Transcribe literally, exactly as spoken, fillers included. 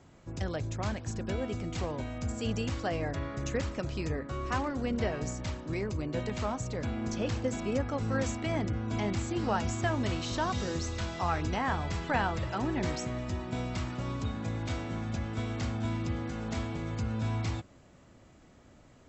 electronic stability control, C D player, trip computer, power windows, rear window defroster. Take this vehicle for a spin and see why so many shoppers are now proud owners.